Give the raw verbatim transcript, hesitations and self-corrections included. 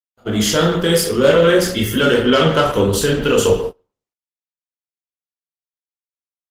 brillantes, verdes y flores blancas con centros oscuros.